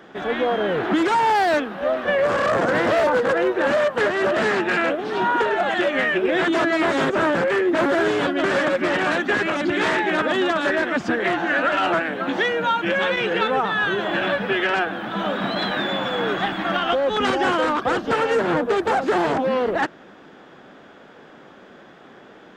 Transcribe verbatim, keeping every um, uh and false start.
Señores. ¡Miguel! ¡Viva! ¡Antonio! ¿Qué pasó?